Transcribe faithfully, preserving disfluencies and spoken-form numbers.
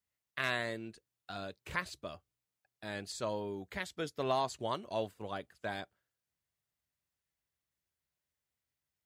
and uh, Casper. And so Casper's the last one of like that